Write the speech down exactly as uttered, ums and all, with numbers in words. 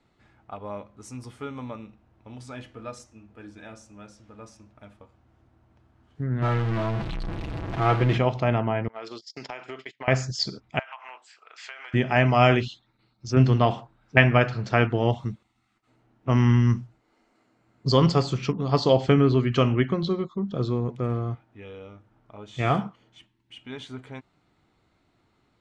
Aber das sind so Filme, man, man muss es eigentlich belasten bei diesen ersten, weißt du, belasten einfach. Ja, genau. Da bin ich auch deiner Meinung. Also es sind halt wirklich meistens einfach nur Filme, die einmalig sind und auch keinen weiteren Teil brauchen. Ähm, sonst hast du schon, hast du auch Filme so wie John Wick und so geguckt? Also, äh, Ja, ja. Aber ich, ja? ich, ich bin ehrlich gesagt kein